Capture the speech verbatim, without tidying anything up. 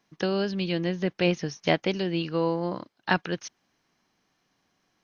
Dos millones de pesos, ya te lo digo aproximadamente.